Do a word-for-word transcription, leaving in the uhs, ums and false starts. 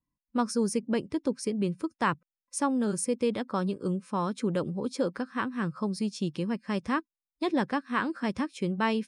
Mặc dù dịch bệnh tiếp tục diễn biến phức tạp, song en xê tê đã có những ứng phó chủ động hỗ trợ các hãng hàng không duy trì kế hoạch khai thác, nhất là các hãng khai thác chuyến bay